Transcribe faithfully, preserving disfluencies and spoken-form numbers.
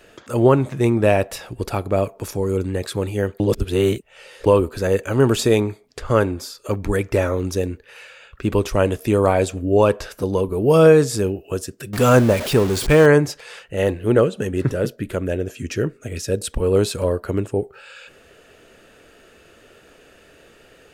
One thing that we'll talk about before we go to the next one here, a logo, because I, I remember seeing tons of breakdowns and people trying to theorize what the logo was. Was it the gun that killed his parents? And who knows, maybe it does become that in the future. Like I said, spoilers are coming for